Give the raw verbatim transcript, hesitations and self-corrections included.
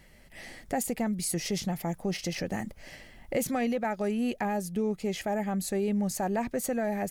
دست کم بیست و شش نفر کشته شدند. اسماعیل بقایی از دو کشور همسایه مسلح به سلاح